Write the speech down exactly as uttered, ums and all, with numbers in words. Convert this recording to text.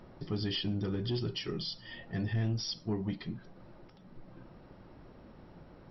position the legislatures and hence were weakened.